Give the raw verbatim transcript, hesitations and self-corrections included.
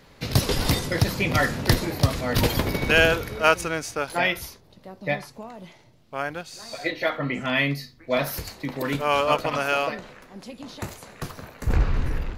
Push this team hard. Push this smoke hard. There, that's an insta. Nice. Took out the okay. whole squad. Behind us. A hit shot from behind. West, two forty. Oh, up on the hill. I'm taking shots.